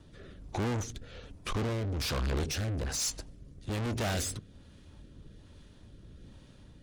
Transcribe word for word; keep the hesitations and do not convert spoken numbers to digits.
گفت تو را مشاهره چند است؟ یعنی دست